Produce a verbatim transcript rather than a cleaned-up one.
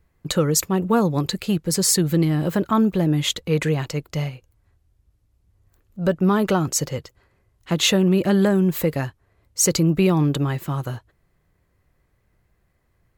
a tourist might well want to keep as a souvenir of an unblemished Adriatic day. But my glance at it had shown me a lone figure sitting beyond my father.